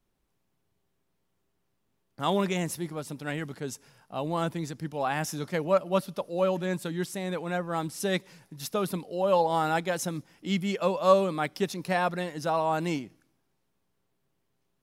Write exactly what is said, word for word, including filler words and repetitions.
Now, I want to go ahead and speak about something right here because uh, one of the things that people ask is, okay, what, what's with the oil then? So you're saying that whenever I'm sick, just throw some oil on. I got some E V O O in my kitchen cabinet. Is that all I need?